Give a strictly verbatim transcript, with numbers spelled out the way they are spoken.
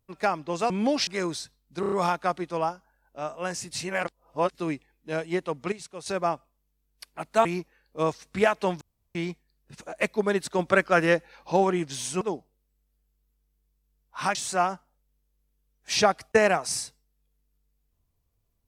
kam dozadu. Mužgeus, druhá kapitola, len si Činer hotuj, je to blízko seba. A tam v piatom verši, v ekumenickom preklade, hovorí vzadu. Haž sa však teraz